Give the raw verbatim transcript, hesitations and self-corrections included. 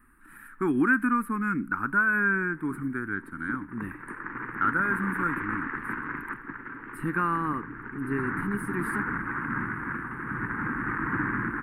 올해 들어서는 나달도 상대를 했잖아요. 네. 나달 선수와의 경험이 어땠어요? 제가 이제 테니스를 시작